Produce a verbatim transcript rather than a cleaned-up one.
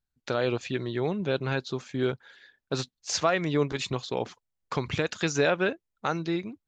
drei oder vier Millionen werden halt so für, also zwei Millionen würde ich noch so auf komplett Reserve anlegen.